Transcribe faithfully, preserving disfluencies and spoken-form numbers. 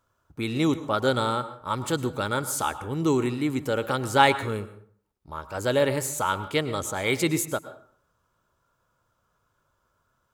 पिल्लीं उत्पादनां आमच्या दुकानांत सांठोवन दवरिल्लीं वितरकांक जाय खंय. म्हाका जाल्यार हें सामकें नसायेचें दिसता.